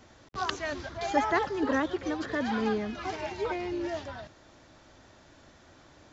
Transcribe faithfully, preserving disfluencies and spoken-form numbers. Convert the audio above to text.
Составь мне график на выходные.